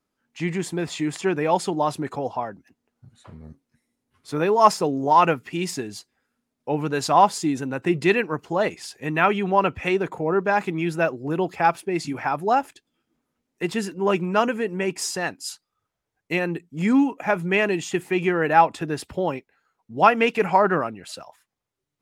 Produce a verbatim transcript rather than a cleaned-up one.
Juju Smith-Schuster. They also lost Mecole Hardman. So they lost a lot of pieces over this offseason that they didn't replace. And now you want to pay the quarterback and use that little cap space you have left? It just, like, none of it makes sense. And you have managed to figure it out to this point. Why make it harder on yourself?